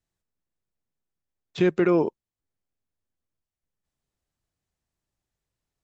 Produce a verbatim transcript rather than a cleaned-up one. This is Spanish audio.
Che, pero